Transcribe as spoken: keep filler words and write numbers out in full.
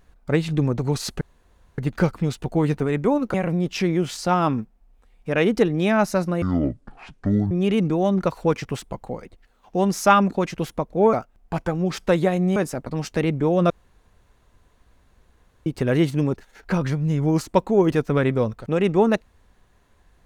Родитель думает: да господи, как мне успокоить этого ребенка? Нервничаю сам. И родитель не осознает, что не ребенка хочет успокоить. Он сам хочет успокоить, потому что я не... Потому что ребенок... Родитель, родитель думает: как же мне его успокоить, этого ребенка? Но ребенок